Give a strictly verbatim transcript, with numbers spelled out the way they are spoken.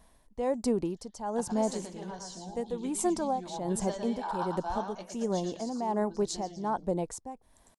their duty to tell His Majesty that the recent elections had indicated the public feeling in a manner which had not been expected.